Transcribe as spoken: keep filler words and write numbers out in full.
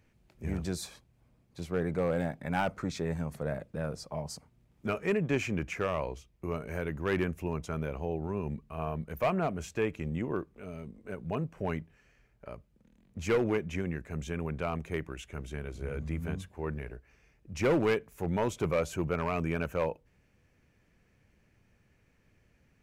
Yeah. He was just just ready to go, and I, and I appreciate him for that. That was awesome. Now, in addition to Charles, who had a great influence on that whole room, um, if I'm not mistaken, you were uh, at one point, uh, Joe Witt Junior comes in when Dom Capers comes in as a mm-hmm. defensive coordinator. Joe Witt, for most of us who've been around the N F L,